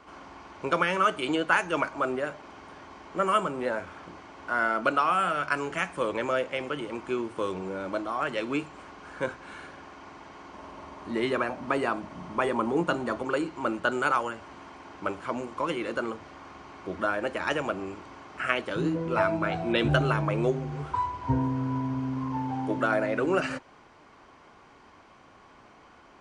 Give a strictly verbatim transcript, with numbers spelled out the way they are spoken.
Công an nói chuyện như tát vô mặt mình vậy. Nó nói mình à, à, bên đó anh khác phường em ơi, em có gì em kêu phường bên đó giải quyết. Vậy giờ bạn bây giờ bây giờ mình muốn tin vào công lý, mình tin ở đâu đây? Mình không có cái gì để tin luôn. Cuộc đời nó trả cho mình hai chữ làm mày, niềm tin làm mày ngu. Cuộc đời này đúng là